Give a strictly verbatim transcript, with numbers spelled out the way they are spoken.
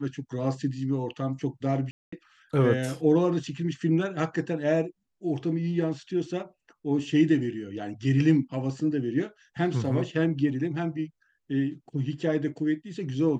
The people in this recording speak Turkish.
ve çok rahatsız edici bir ortam, çok dar bir şey. Evet. Ee, oralarda çekilmiş filmler hakikaten eğer ortamı iyi yansıtıyorsa o şeyi de veriyor. Yani gerilim havasını da veriyor. Hem savaş, hı hı. hem gerilim, hem bir e, hikayede kuvvetliyse güzel oluyor.